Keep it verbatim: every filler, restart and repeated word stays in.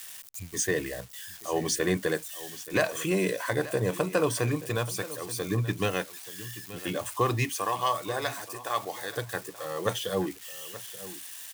مثال يعني، او مثالين ثلاثه. لا، في حاجات تانية. فانت لو سلمت نفسك او سلمت دماغك للافكار دي بصراحه، لا لا هتتعب وحياتك هتبقى وحشه قوي.